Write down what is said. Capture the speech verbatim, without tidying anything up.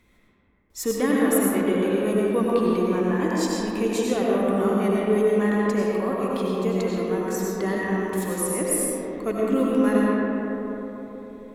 Sudan osebedo e lweny kuom kinde malach nikech ywaruokno en lweny mar teko e kind jotelo mag Sudan Armed Forces kod grup mar